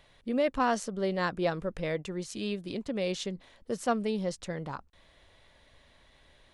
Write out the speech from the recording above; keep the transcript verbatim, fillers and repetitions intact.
You may possibly not be unprepared to receive the intimation that something has turned up.